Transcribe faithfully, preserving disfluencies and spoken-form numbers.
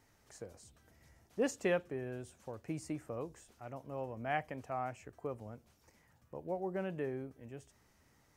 access. This tip is for P C folks. I don't know of a Macintosh equivalent, but what we're going to do in just